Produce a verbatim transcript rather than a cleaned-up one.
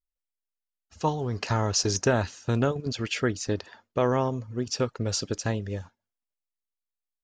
Following Carus's death, the Nomans retreated; Bahram retook Mesopotamia.